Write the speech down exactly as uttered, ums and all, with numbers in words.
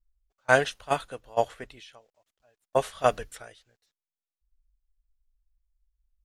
Im lokalen Sprachgebrauch wird die Schau oft als Ofra bezeichnet.